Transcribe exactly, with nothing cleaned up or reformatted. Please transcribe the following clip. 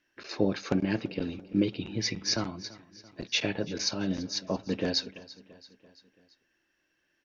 fought frantically, making hissing sounds that shattered the silence of the desert.